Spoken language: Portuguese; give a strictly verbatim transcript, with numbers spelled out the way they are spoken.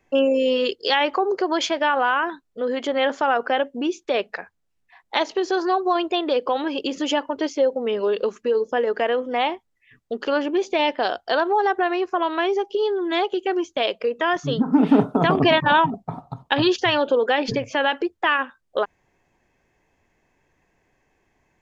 E, e aí, como que eu vou chegar lá no Rio de Janeiro e falar, eu quero bisteca? As pessoas não vão entender como isso já aconteceu comigo. Eu, eu falei, eu quero, né, um quilo de bisteca. Elas vão olhar pra mim e falar, mas aqui, né, o que que é bisteca? Então, assim, então, querendo ou não, a gente tá em outro lugar, a gente tem que se adaptar.